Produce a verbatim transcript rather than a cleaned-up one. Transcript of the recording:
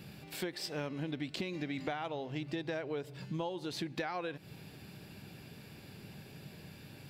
fix um, him to be king, to be battle. He did that with Moses, who doubted.